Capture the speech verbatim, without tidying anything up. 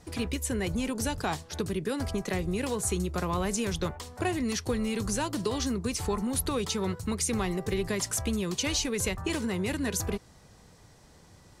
крепится на дне рюкзака, чтобы ребенок не травмировался и не порвал одежду. Правильный школьный рюкзак должен быть формоустойчивым, максимально прилегать к спине учащегося и равномерно распределять